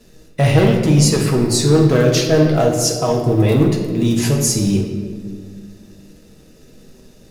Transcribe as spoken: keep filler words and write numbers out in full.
Erhält diese Funktion Deutschland als Argument, liefert sie